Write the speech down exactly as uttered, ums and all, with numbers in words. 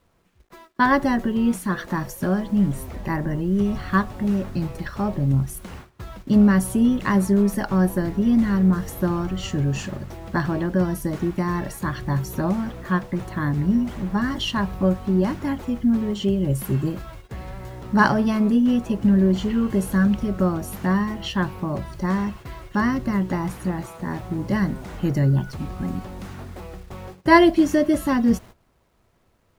فقط درباره سخت افزار نیست، درباره حق انتخاب ماست. این مسیر از روز آزادی نرم افزار شروع شد و حالا به آزادی در سخت افزار، حق تعمیر و شفافیت در تکنولوژی رسیده و آینده تکنولوژی رو به سمت بازتر، شفافتر و در دسترستر بودن هدایت می‌کنیم. در اپیزود صد و